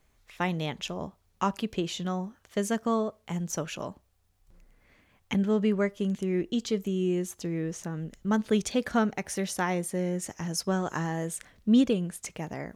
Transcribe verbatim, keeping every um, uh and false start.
financial, occupational, physical, and social. And we'll be working through each of these through some monthly take-home exercises as well as meetings together